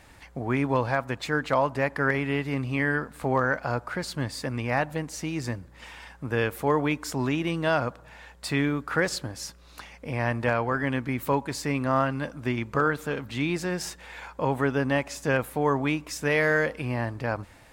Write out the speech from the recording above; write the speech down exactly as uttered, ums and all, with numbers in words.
We will have the church all decorated in here for uh, Christmas and the Advent season, the four weeks leading up to Christmas. And uh, we're going to be focusing on the birth of Jesus over the next uh, four weeks there. And um,